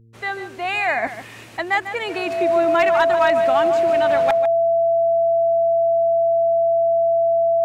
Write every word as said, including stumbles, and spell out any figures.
them there. And that's going to engage people who might have otherwise gone to another website.